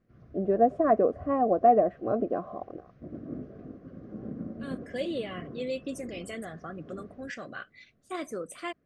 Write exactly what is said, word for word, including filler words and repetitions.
你觉得下酒菜我带点什么比较好呢？啊，可以呀，因为毕竟给人家暖房，你不能空手嘛。下酒菜